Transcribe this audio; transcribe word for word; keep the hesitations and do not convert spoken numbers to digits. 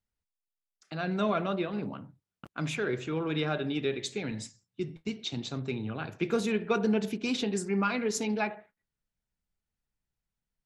And I know I'm not the only one. I'm sure if you already had a near-death experience, you did change something in your life because you got the notification, this reminder saying like,